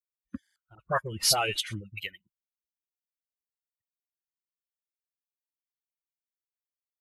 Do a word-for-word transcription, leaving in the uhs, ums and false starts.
uh, properly sized from the beginning.